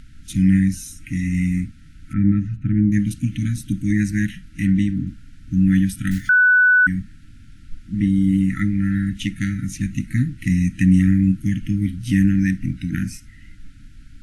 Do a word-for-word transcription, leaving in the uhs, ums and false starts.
personas que, además de estar vendiendo esculturas, tú podías ver en vivo cómo ellos trabajan. Vi a una chica asiática que tenía un cuarto lleno de pinturas